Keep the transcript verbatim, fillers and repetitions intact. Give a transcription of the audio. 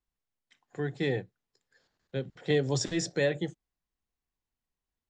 Por quê? É porque você espera que